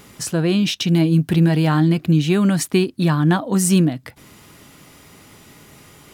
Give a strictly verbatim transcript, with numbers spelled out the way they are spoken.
slovenščine in primerjalne književnosti Jana Ozimek.